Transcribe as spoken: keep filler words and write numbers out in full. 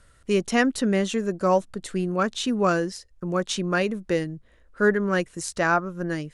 The attempt to measure the gulf between what she was and what she might have been hurt him like the stab of a knife.